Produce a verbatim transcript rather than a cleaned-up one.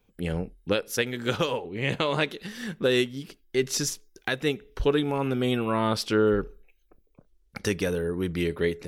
you know, let Senga go. You know, like, like it's just, I think putting him on the main roster together would be a great